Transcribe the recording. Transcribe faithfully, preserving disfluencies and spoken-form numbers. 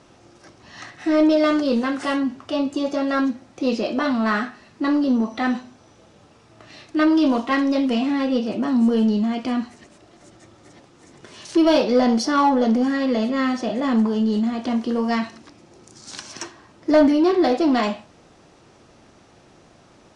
hai mươi lăm nghìn năm trăm kem chia cho năm thì sẽ bằng là năm nghìn một trăm. năm nghìn một trăm nhân với hai thì sẽ bằng mười nghìn hai trăm. Như vậy lần sau, lần thứ hai lấy ra sẽ là mười nghìn hai trăm ki lô gam. Lần thứ nhất lấy chừng này